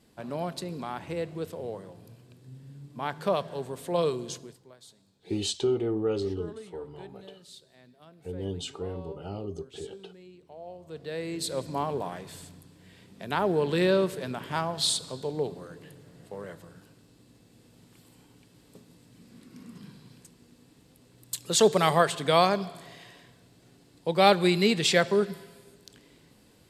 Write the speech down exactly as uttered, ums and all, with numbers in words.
anointing my head with oil. My cup overflows with blessings. He stood irresolute for a moment, and then scrambled out of the pit. Me all the days of my life, and I will live in the house of the Lord forever. Let's open our hearts to God. Oh God, we need a shepherd.